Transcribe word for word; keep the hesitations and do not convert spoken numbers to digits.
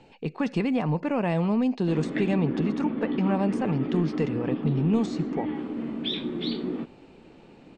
e quel che vediamo per ora è un aumento dello spiegamento di truppe e un avanzamento ulteriore, quindi non si può